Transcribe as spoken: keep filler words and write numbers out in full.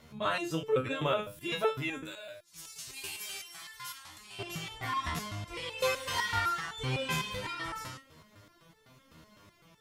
Mais um programa Viva a Vida.